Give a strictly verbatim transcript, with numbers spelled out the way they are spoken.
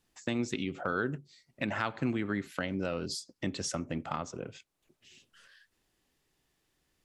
things that you've heard, and how can we reframe those into something positive?